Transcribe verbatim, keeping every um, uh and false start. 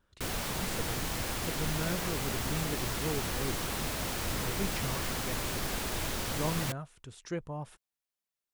It is possible that the murderer would have lingered in broad daylight, with every chance of getting him, long enough to strip off